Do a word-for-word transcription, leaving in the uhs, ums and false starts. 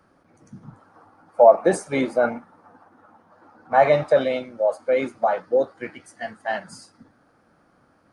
For this reason, Magenta Lane was praised by both critics and fans.